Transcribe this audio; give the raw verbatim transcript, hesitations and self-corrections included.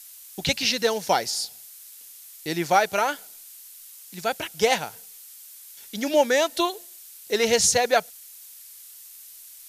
O que que Gideão faz? Ele vai para ele vai para a guerra. Em um momento, ele recebe a